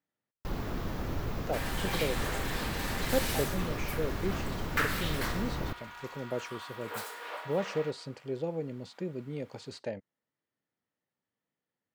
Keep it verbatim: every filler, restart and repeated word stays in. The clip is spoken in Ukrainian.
Так, що подивитися? Перше, я думаю, що більшість операційних місяців, яку ми бачили сьогодні, була через централізовані мости в одній екосистемі.